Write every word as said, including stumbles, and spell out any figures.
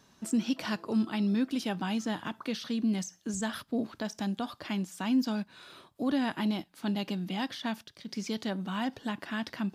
Das ist ein Hickhack um ein möglicherweise abgeschriebenes Sachbuch, das dann doch keins sein soll, oder eine von der Gewerkschaft kritisierte Wahlplakatkampagne